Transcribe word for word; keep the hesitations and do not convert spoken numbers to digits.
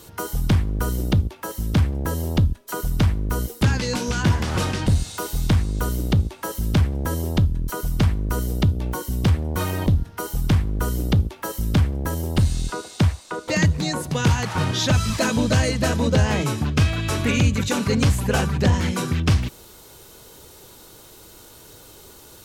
Шапка будай да будай, ты, девчонка, не страдай.